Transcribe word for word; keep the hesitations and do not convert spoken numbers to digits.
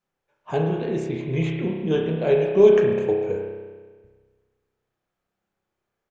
Handelt es sich nicht um irgendeine Gurkentruppe?